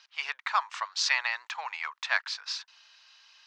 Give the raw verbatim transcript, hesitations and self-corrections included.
He had come from San Antonio, Texas.